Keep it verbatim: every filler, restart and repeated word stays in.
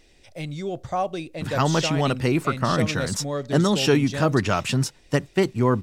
And you will probably end up how much you want to pay for car insurance, and they'll show you gems. coverage options that fit your